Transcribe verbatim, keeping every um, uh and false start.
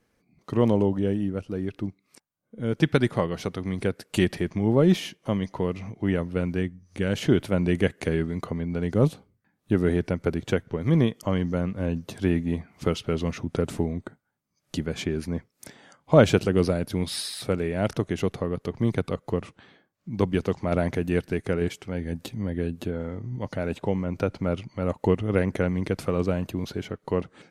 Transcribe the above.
kronológiai ívet leírtunk. Ti pedig hallgassatok minket két hét múlva is, amikor újabb vendéggel, sőt vendégekkel jövünk, ha minden igaz. Jövő héten pedig Checkpoint Mini, amiben egy régi first person shootert fogunk kivesézni. Ha esetleg az iTunes felé jártok, és ott hallgattok minket, akkor dobjatok már ránk egy értékelést, meg egy, meg egy akár egy kommentet, mert, mert akkor renkel minket fel az iTunes, és akkor